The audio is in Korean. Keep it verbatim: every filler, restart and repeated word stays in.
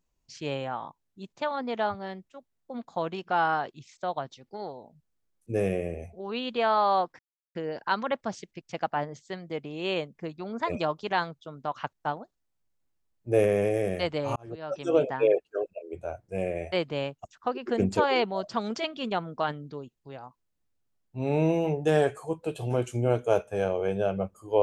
시예요. 이태원이랑은 조금 거리가 있어가지고 네. 오히려 그, 그 아모레퍼시픽 제가 말씀드린 그 네. 용산역이랑 좀 더 가까운 네. 아, 네네 용산역은 네, 구역입니다. 기억납니다. 네. 네네. 거기 그 근처에 뭐 근처군요. 정쟁기념관도 있고요. 음, 네, 그것도 정말 중요할 것 같아요. 왜냐하면 그거